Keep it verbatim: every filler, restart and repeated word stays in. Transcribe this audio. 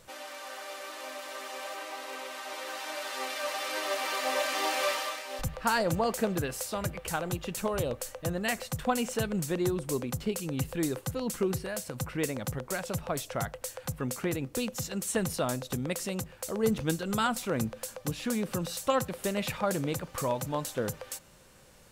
Hi and welcome to this Sonic Academy tutorial. In the next twenty-seven videos we'll be taking you through the full process of creating a progressive house track. From creating beats and synth sounds to mixing, arrangement and mastering. We'll show you from start to finish how to make a prog monster.